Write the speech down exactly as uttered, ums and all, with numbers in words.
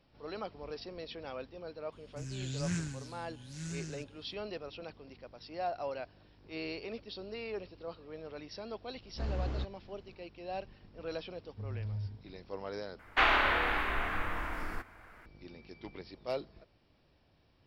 problemas como recién mencionaba, el tema del trabajo infantil, el trabajo informal, eh, la inclusión de personas con discapacidad. Ahora, eh, en este sondeo, en este trabajo que vienen realizando, ¿cuál es quizás la batalla más fuerte que hay que dar en relación a estos problemas? Y la informalidad y la inquietud principal